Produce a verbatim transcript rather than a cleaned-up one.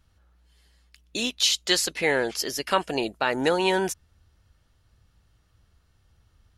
Each disappearance is accompanied by millions